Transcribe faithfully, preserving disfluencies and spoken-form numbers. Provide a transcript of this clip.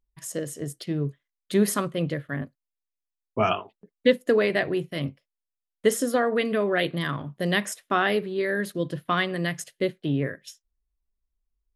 Access is to do something different. Wow. Shift the way that we think. This is our window right now. The next five years will define the next fifty years.